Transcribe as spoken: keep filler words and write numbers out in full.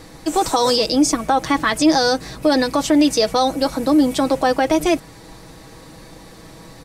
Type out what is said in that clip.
不同也影响到开罚金额。为了能够顺利解封，有很多民众都乖乖待在。